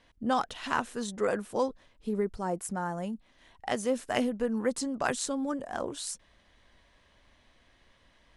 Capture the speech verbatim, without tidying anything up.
"Not half as dreadful," he replied, smiling, "as if they had been written by someone else."